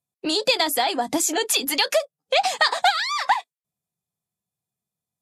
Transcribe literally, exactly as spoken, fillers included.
見てなさい、私の実力。え、あ、あ